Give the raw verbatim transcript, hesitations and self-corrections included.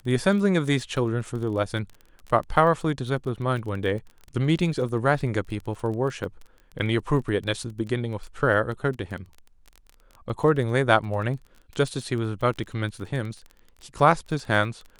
The assembling of these children for their lesson brought powerfully to Zeppa's mind one day the meetings of the Ratinga people for worship, and the appropriateness of beginning with prayer occurred to him. Accordingly, that morning, just as he was about to commence the hymns, he clasped his hands,